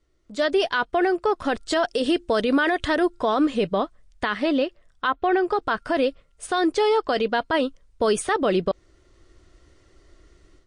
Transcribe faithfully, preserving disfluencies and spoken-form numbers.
ଯଦି ଆପଣଙ୍କ ଖର୍ଚ୍ଚ ଏହି ପରିମାଣ ଠାରୁ କମ୍ ହେବ, ତାହେଲେ ଆପଣଙ୍କ ପାଖରେ ସଞ୍ଚୟ କରିବା ପାଇଁ ପଇସା ବଳିବ।